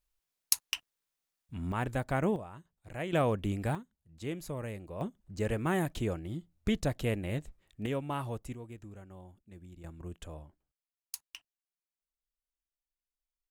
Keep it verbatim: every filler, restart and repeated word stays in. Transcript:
Martha Karua, Raila Odinga, James Orengo, Jeremiah Kioni, Peter Kenneth nĩo mahotirwo gĩthurano nĩ William Ruto.